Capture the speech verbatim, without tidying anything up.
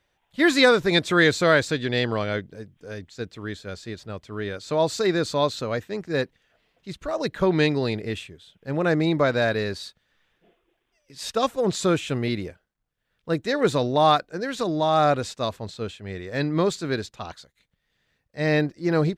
Here's the other thing, and Taria, sorry I said your name wrong. I, I, I said Teresa. I see it's now Taria. So I'll say this also. I think that he's probably commingling issues. And what I mean by that is stuff on social media. Like there was a lot, and there's a lot of stuff on social media, and most of it is toxic. And, you know, he